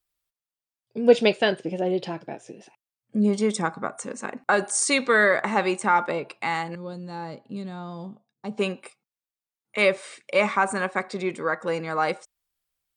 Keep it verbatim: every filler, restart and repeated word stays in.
Which makes sense because I did talk about suicide. You do talk about suicide. A super heavy topic, and one that, you know, I think if it hasn't affected you directly in your life,